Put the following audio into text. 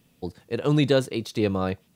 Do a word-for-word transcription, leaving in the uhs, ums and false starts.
It only does H D M I